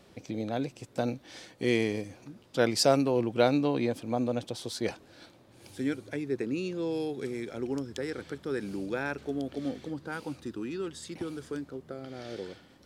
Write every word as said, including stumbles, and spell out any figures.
criminales que están eh, realizando, lucrando y enfermando a nuestra sociedad. Señor, ¿hay detenido? Eh, ¿Algunos detalles respecto del lugar? ¿Cómo, cómo, cómo estaba constituido el sitio donde fue incautada la droga?